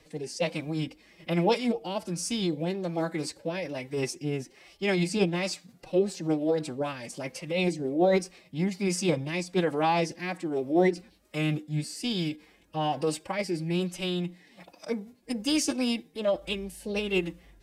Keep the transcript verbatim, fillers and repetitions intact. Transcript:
for the second week. And what you often see when the market is quiet like this is, you know, you see a nice post-rewards rise. Like today's rewards, usually you see a nice bit of rise after rewards, and you see uh, those prices maintain a, a decently, you know, inflated